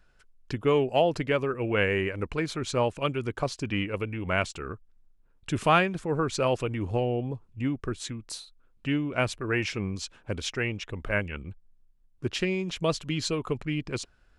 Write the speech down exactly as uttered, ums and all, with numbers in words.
to go altogether away and to place herself under the custody of a new master, to find for herself a new home, new pursuits, new aspirations, and a strange companion, the change must be so complete as